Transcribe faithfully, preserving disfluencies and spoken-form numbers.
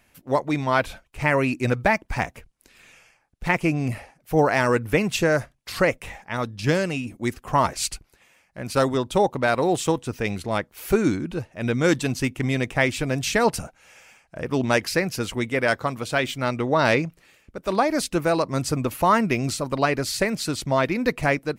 what we might carry in a backpack. Packing for our adventure trek, our journey with Christ. And so we'll talk about all sorts of things like food and emergency communication and shelter. It'll make sense as we get our conversation underway. But the latest developments and the findings of the latest census might indicate that